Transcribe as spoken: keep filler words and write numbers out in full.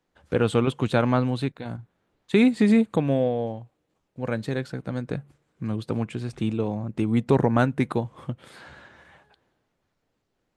pero suelo escuchar más música. Sí, sí, sí, como, como ranchera exactamente. Me gusta mucho ese estilo antiguito, romántico.